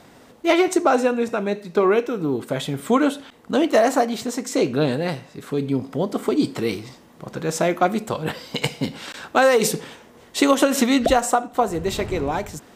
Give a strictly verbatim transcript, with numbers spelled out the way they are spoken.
E a gente se baseando no ensinamento de Toretto do Fast and Furious, não interessa a distância que você ganha, né? Se foi de um ponto ou foi de três. Importante sair com a vitória. Mas é isso. Se gostou desse vídeo, já sabe o que fazer. Deixa aquele like.